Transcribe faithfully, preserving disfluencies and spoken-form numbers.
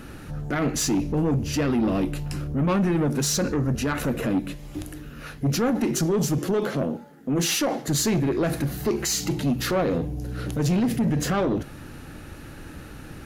bouncy, almost jelly-like, reminded him of the centre of a Jaffa cake. He dragged it towards the plug hole and was shocked to see that it left a thick, sticky trail. As he lifted the towel,